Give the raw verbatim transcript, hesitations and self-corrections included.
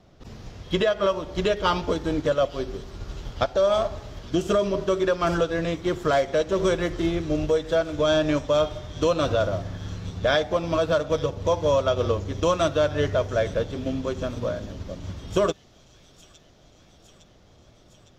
कित्याक लागून कितें काम पळय केलां पळय थंय। आतां दुसरो मुद्दो कितें मांडलो तेणी की फ्लायटाच्यो खंय रेटी मुंबयच्यान गोंयान येवपाक दोन हजारा। हें आयकून म्हाका सारको धक्को कळो लागलो की दोन हजार रेट आ फ्लायटाची मुंबयच्यान गोंयान येवपाक।